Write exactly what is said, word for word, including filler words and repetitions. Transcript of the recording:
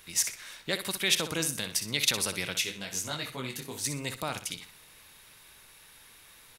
Jak podkreślał prezydent, nie chciał zabierać jednak znanych polityków z innych partii.